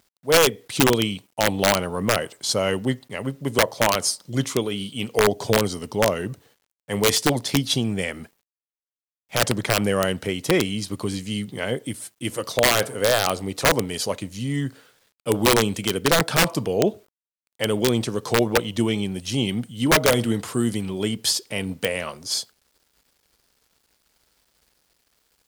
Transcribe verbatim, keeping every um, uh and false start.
we're purely online and remote. So we've, you know, we've, we've got clients literally in all corners of the globe, and we're still teaching them how to become their own P Ts, because if you, you know, if, if a client of ours, and we tell them this, like if you are willing to get a bit uncomfortable and are willing to record what you're doing in the gym, you are going to improve in leaps and bounds.